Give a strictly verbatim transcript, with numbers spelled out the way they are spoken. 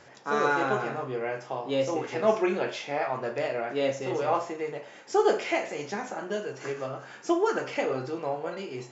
So ah. the table cannot be very tall. Yes, so we yes, cannot yes. bring a chair on the bed, right? Yes, so yes, we yes. all sitting there. So the cats is just under the table. So what the cat will do normally is